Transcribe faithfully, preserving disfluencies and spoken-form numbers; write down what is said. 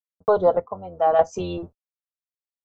podría recomendar así